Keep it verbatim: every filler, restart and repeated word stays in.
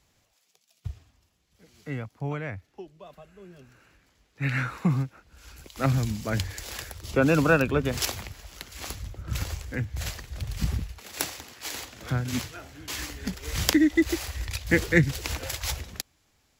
Ê à, phô này. Phô bạ phán đôi nhỉ. Thế nào? Đâu bài. Cho nên nó bắt được lên chứ. Ê.